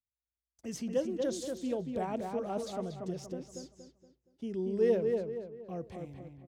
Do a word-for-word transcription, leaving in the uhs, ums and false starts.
is he doesn't just feel bad for us from a distance. He lived our pain.